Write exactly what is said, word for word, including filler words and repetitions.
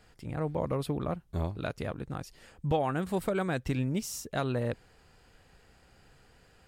och badar och solar. Ja. Lät jävligt nice. Barnen får följa med till Nice eller